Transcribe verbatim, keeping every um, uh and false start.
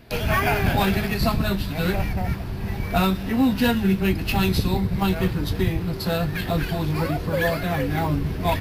Well, you're going to get someone else to do it. Um, it will generally beat the chainsaw, the main difference being that uh, those boys are ready for a ride down now, and Mark